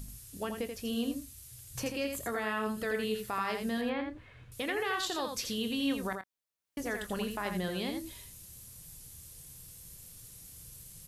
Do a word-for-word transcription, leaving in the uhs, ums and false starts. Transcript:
one fifteen. Tickets around thirty-five million. International T V revenues are twenty-five million.